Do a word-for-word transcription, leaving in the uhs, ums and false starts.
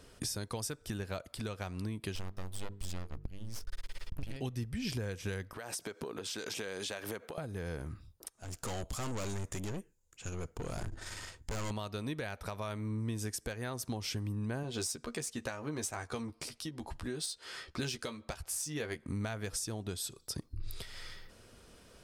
c'est un concept qu'il, ra- qu'il a ramené, que j'ai entendu à plusieurs reprises. Okay. Au début, je le, je le graspais pas. Là. Je, je, j'arrivais pas à le... à le comprendre ou à l'intégrer. J'arrivais pas à... Puis à un moment donné, ben à travers mes expériences, mon cheminement, je sais pas qu'est-ce qui est arrivé, mais ça a comme cliqué beaucoup plus. Puis là, j'ai comme parti avec ma version de ça, tu sais.